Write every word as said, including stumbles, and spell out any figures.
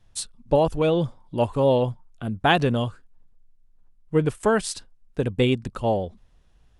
Bothwell, Loch Awe and Badenoch were the first that obeyed the call.